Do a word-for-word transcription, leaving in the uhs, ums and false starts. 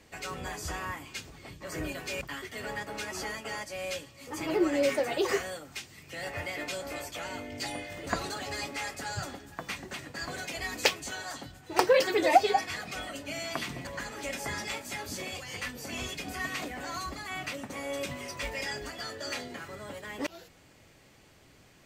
I'm gonna use it already. I'm going different direction.